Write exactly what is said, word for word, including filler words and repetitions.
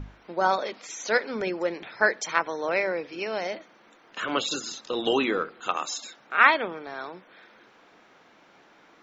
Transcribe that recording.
Well, it certainly wouldn't hurt to have a lawyer review it. How much does a lawyer cost? I don't know.